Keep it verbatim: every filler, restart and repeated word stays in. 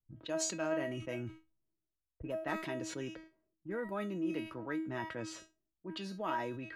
just about anything. To get that kind of sleep, you're going to need a great mattress, which is why we